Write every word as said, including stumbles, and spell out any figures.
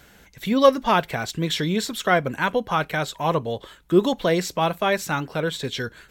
If you love the podcast, make sure you subscribe on Apple Podcasts, Audible, Google Play, Spotify, SoundCloud, or Stitcher